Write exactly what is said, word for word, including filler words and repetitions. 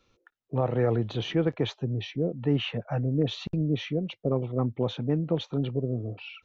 La realització d'aquesta missió deixa a només cinc missions per al reemplaçament dels transbordadors.